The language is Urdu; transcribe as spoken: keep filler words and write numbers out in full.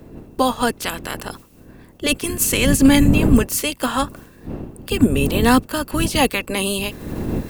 بہت چاہتا تھا، لیکن سیلز مین نے مجھ سے کہا کہ میرے ناپ کا کوئی جیکٹ نہیں ہے۔